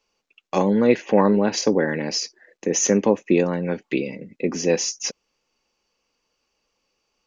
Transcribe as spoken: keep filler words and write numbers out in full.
Only formless awareness, the simple feeling of being, exists.